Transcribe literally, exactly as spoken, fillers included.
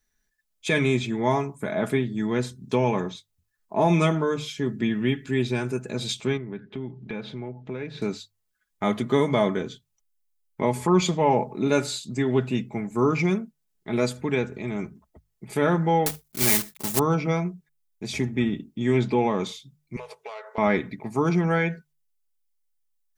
Chinese yuan for every U S dollars. All numbers should be represented as a string with two decimal places. How to go about this? Well, first of all, let's deal with the conversion, and let's put it in a variable named conversion. It should be U S dollars multiplied by the conversion rate.